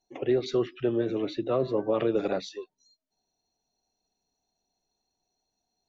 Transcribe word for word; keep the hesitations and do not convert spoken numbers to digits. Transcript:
Faria els seus primers recitals al barri de Gràcia.